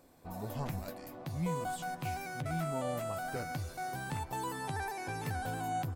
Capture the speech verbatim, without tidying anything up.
محمدی میوزیک نیما مقدمی.